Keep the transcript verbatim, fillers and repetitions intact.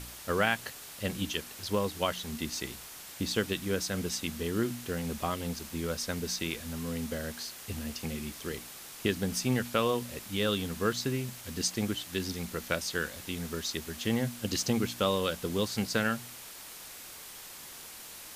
Iraq, and Egypt, as well as Washington, D C He served at U S Embassy Beirut during the bombings of the U S Embassy and the Marine Barracks in nineteen eighty-three. He has been Senior Fellow at Yale University, a Distinguished Visiting Professor at the University of Virginia, a Distinguished Fellow at the Wilson Center,